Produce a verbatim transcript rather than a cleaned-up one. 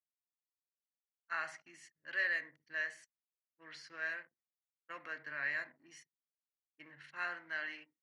As his relentless pursuer, Robert Ryan is infernally